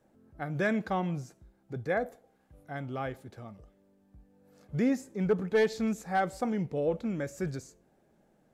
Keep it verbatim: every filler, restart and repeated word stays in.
And then comes the death and life eternal. These interpretations have some important messages